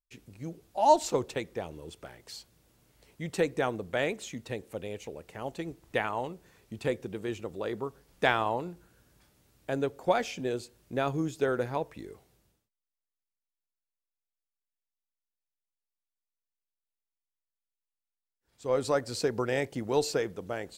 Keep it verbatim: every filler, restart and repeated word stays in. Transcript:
you also take down those banks. You take down the banks, you take financial accounting down, you take the Division of Labor down, and the question is, now who's there to help you? So I always like to say Bernanke will save the banks.